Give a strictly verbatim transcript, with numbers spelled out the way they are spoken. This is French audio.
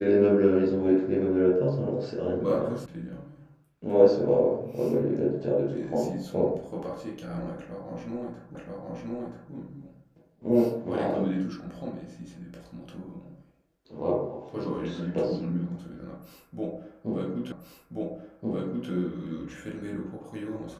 Les meubles, ils ont volé tous les meubles de l'appart, on n'en sait rien. Bah après, c'était bien. Ouais, c'est vrai, ouais. Ouais, bah, il a intérêt de tout Et prendre. s'ils sont Ouais. repartis carrément avec leur rangement et tout, avec leur rangement et tout. Bon, Ouais, les ouais, commodes et tout, je comprends, mais si c'est des porte-manteaux. ouais, bon, Moi, après, j'aurais les c'est pas tout dans le mur dans tous les cas. Bon, bah Mm. écoute, bon, bah Mm. écoute, euh, tu fais le mail au proprio, on se